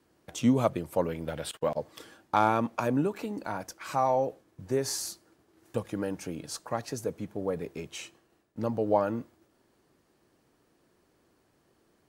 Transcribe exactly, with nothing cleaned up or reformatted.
You have been following that as well. Um, I'm looking at how this documentary scratches the people where they itch. Number one,